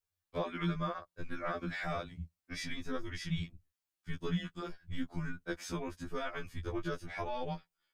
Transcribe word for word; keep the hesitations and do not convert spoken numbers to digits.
قال العلماء أن العام الحالي عشرين ثلاثة وعشرين في طريقه ليكون الأكثر ارتفاعا في درجات الحرارة